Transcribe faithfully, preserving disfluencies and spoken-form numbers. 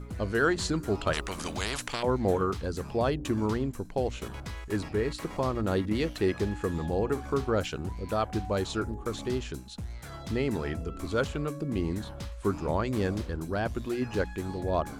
A very simple type of the wave power motor as applied to marine propulsion is based upon an idea taken from the mode of progression adopted by certain crustaceans, namely the possession of the means for drawing in and rapidly ejecting the water.